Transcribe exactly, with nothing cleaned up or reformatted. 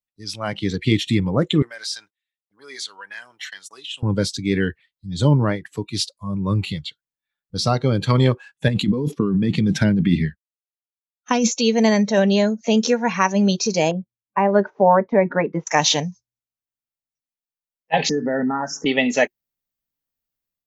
Islaki has a P H D in molecular medicine and really is a renowned translational investigator in his own right, focused on lung cancer. Misako, Antonio, thank you both for making the time to be here. Hi, Stephen and Antonio. Thank you for having me today. I look forward to a great discussion. Thank you very much, Stephen.